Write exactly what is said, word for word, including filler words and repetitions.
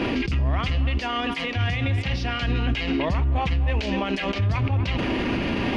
Rock the dance in any session. Rock up the woman, rock up the